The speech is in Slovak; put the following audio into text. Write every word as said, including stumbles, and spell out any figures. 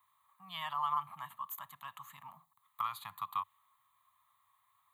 nie je relevantné v podstate pre tú firmu. Presne toto.